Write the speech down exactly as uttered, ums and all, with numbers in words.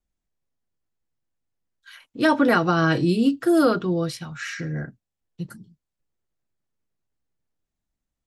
要不了吧，一个多小时。一个